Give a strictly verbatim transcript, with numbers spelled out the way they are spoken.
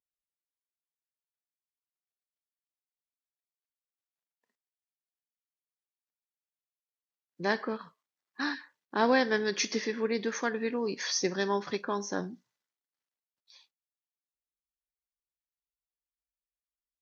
D'accord. Ah, ah ouais, même tu t'es fait voler deux fois le vélo. Il- C'est vraiment fréquent ça.